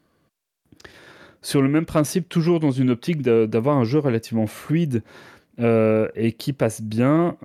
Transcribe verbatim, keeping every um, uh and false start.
Sur le même principe, toujours dans une optique de d'avoir un jeu relativement fluide, heu et qui passe bien.